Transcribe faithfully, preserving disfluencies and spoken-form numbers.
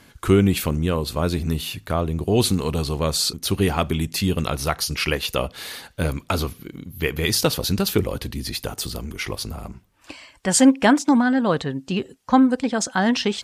König von mir aus, weiß ich nicht, Karl den Großen oder sowas, zu rehabilitieren als Sachsenschlächter. Ähm, also wer, wer ist das? Was sind das für Leute, die sich da zusammengeschlossen haben? Das sind ganz normale Leute, die kommen wirklich aus allen Schichten.